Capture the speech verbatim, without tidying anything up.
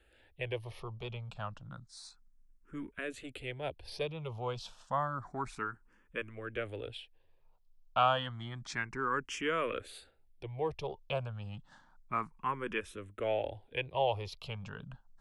and of a forbidding countenance, who, as he came up, said in a voice far hoarser and more devilish, I am the enchanter Archialus, the mortal enemy of Amadis of Gaul and all his kindred.